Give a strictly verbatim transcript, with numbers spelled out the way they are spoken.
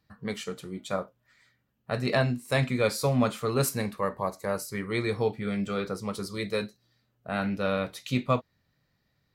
make sure to reach out. At the end, thank you guys so much for listening to our podcast. We really hope you enjoy it as much as we did. And uh, to keep up